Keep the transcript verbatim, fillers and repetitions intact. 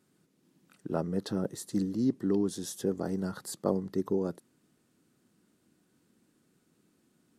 Lametta ist die liebloseste Weihnachtsbaumdekoration.